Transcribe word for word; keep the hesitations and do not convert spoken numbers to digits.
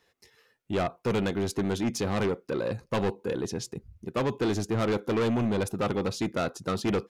Ja todennäköisesti myös itse harjoittelee tavoitteellisesti. Ja tavoitteellisesti harjoittelu ei mun mielestä tarkoita sitä, että sitä on sidottu